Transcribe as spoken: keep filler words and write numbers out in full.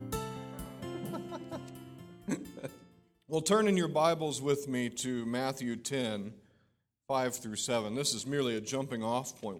Well, turn in your Bibles with me to Matthew ten, five through seven. This is merely a jumping off point.